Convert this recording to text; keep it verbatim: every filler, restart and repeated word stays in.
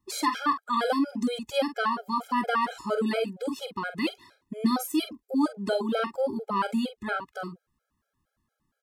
शाह आलम द्वितीयका वफादारहरूलाई दुखी पार्दै नसिब उद दौलाको उपाधि प्राप्त